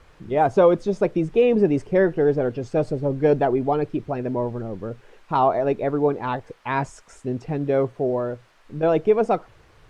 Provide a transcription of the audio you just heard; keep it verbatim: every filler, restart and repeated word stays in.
Yeah, so it's just like these games and these characters that are just so so so good that we want to keep playing them over and over. How like everyone acts, asks Nintendo for, they're like, give us a